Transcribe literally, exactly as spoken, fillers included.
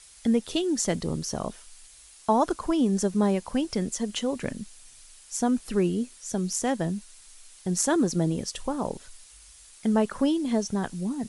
And the king said to himself, "All the queens of my acquaintance have children, some three, some seven, and some as many as twelve, and my queen has not one.